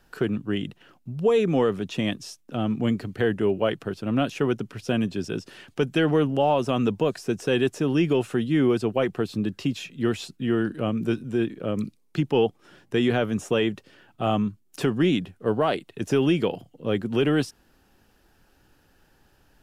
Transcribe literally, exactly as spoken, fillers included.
couldn't read. Way more of a chance um, when compared to a white person. I'm not sure what the percentages is, but there were laws on the books that said it's illegal for you as a white person to teach your your um, the the um, people that you have enslaved um, to read or write. It's illegal. Like literacy.